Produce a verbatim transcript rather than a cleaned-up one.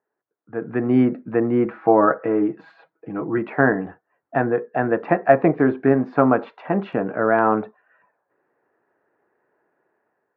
the, the need the need for a you know return, and the and the ten, I think there's been so much tension around